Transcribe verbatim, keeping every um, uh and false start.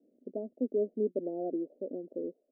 The doctor gives me banalities for answers.